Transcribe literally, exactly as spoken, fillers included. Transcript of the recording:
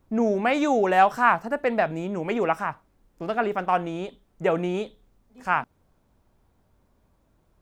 หนูไม่อยู่แล้วค่ะถ้าจะเป็นแบบนี้หนูไม่อยู่แล้วค่ะหนูต้องการรีฟันตอนนี้เดี๋ยวนี้ค่ะ